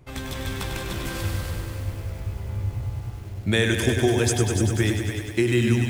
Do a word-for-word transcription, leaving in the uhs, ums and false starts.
Mais le troupeau reste groupé et les loups